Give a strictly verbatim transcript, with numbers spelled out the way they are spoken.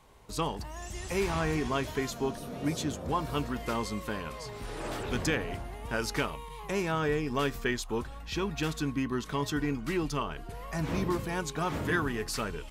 Result, A I A Life Facebook reaches one hundred thousand fans. The day has come. A I A Life Facebook showed Justin Bieber's concert in real time, and Bieber fans got very excited.